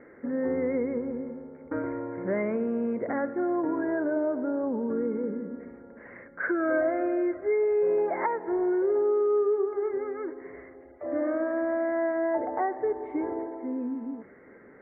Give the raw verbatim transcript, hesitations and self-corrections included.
Faint as a will-o'-the-wisp, crazy as a loon, sad as a gypsy.